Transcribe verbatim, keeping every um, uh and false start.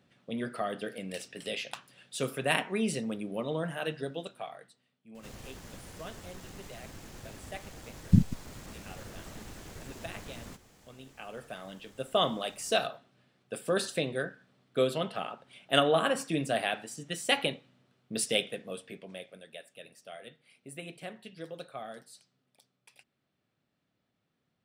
when your cards are in this position. So for that reason, when you want to learn how to dribble the cards, you want to take the front end of the deck, the second finger on the outer phalange, and the back end on the outer phalange of the thumb, like so. The first finger goes on top, and a lot of students I have, this is the second mistake that most people make when they're getting started, is they attempt to dribble the cards